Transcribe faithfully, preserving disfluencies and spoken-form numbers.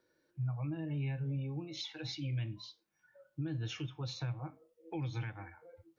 neɣ mi ara yaru yiwen isefra s yiman-is. Ma d acu-t wassaɣ-a ur ẓriɣ ara.